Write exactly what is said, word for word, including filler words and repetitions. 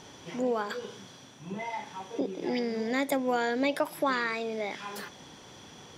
วัวอืมน่าจะวัวไม่ก็ควายนี่แหละ